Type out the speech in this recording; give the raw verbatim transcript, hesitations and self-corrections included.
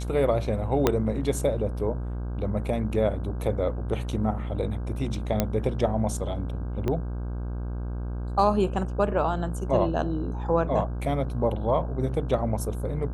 تغير عشانه. هو لما اجى سألته لما كان قاعد وكذا وبيحكي معها لانها بدها تيجي، كانت بدها ترجع على مصر عندهم. حلو. اه هي كانت برا، اه انا نسيت اه الحوار ده. اه كانت برا وبدها ترجع على مصر، فانه